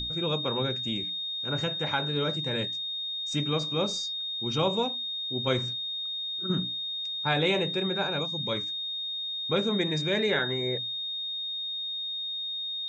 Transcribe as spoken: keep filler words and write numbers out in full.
في لغات برمجه كتير. انا خدت لحد دلوقتي ثلاثه: سي بلس بلس وجافا وبايثون. حاليا الترم ده انا باخد بايثون. بايثون بالنسبه لي يعني